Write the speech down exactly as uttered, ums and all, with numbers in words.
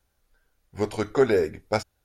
Votre collègue Pascal